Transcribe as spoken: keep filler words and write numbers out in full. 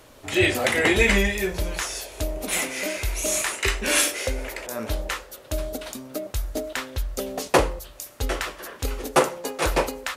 Jeez, I can really need this. And